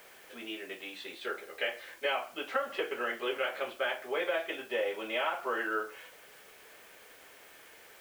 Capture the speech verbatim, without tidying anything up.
we needed a D C circuit, okay? Now, the term tippet ring, believe it or not, comes back to way back in the day when the operator